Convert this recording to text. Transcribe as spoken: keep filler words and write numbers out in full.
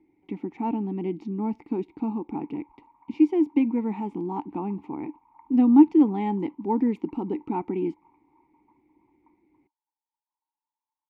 for Trout Unlimited's North Coast Coho project. She says Big River has a lot going for it, though much of the land that borders the public property is